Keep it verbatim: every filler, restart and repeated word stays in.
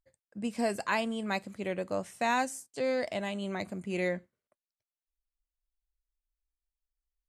because I need my computer to go faster and I need my computer